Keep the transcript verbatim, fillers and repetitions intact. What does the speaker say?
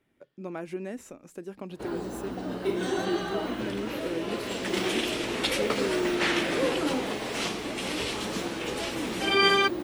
dans ma jeunesse, c'est-à-dire quand j'étais au lycée, et j'ai eu beaucoup de manifs euh, et